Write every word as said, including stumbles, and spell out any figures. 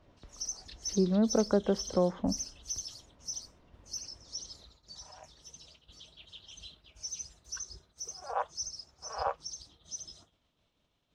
Фильмы про катастрофу.